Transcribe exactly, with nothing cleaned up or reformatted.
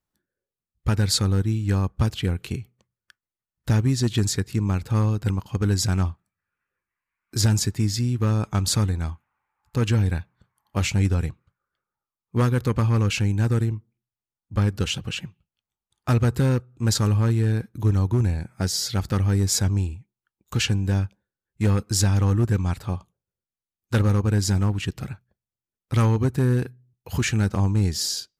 پدرسالاری یا پاتریارکی، تبعیض جنسیتی مردها در مقابل زنها، زن ستیزی و امثال اینا تا جایی را آشنایی داریم و اگر تا به حال آشنایی نداریم باید داشته باشیم. البته مثالهای گوناگون از رفتارهای سمی، کشنده یا زهرآلود مردها در برابر زنها وجود داره. روابط خشونت آمیز